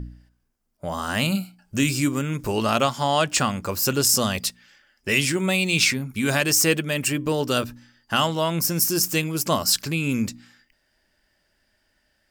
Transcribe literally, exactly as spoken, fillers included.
Why? The human pulled out a hard chunk of silicite. There's your main issue. You had a sedimentary buildup. How long since this thing was last cleaned?